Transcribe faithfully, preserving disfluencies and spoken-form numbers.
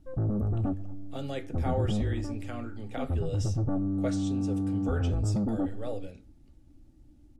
Unlike the power series encountered in calculus, questions of convergence are irrelevant.